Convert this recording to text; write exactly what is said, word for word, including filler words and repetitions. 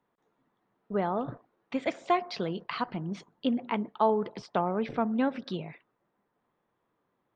Well, this exactly happens in an old story from Novigrad.